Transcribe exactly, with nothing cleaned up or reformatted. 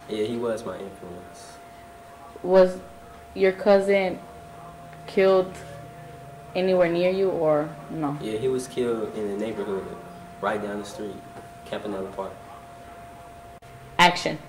Yeah, he was my influence. Was your cousin killed anywhere near you or no? Yeah, he was killed in the neighborhood, right down the street, Campanella Park. Action.